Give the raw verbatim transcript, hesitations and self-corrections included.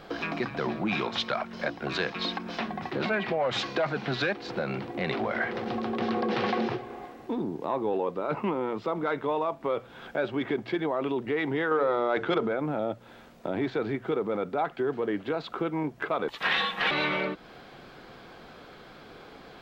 Get the real stuff at Pizitz. Because there's more stuff at Pizitz than anywhere. Hmm, I'll go along with that. Uh, some guy called up uh, as we continue our little game here. Uh, I could have been. Uh, uh, he said he could have been a doctor, but he just couldn't cut it.